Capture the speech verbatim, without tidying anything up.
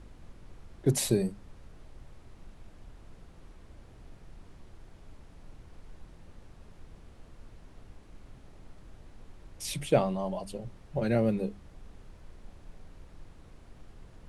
그치. 쉽지 않아, 맞아. 왜냐면은